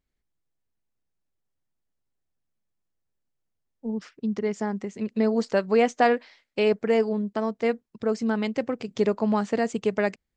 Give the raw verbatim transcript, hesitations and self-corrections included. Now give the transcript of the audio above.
Uf, interesantes. y Me gusta. Voy a estar eh, preguntándote próximamente porque quiero cómo hacer, así que para